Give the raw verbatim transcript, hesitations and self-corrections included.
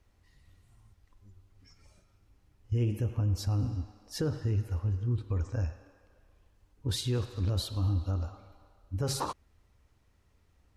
एक दफ़ा इंसान सिर्फ एक दफ़ा दुरूद पढ़ता है, उसी वक्त अल्लाह सुब्हानहू व तआला दस